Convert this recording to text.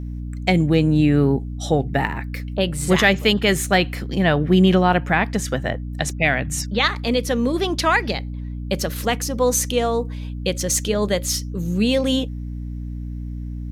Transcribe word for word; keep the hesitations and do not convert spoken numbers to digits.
and when you hold back. Exactly. Which I think is like, you know, we need a lot of practice with it as parents. Yeah. And it's a moving target. It's a flexible skill. It's a skill that's really